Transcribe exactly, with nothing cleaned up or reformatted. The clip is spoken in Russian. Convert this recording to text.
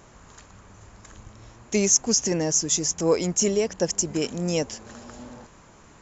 ты искусственное существо интеллекта в тебе нет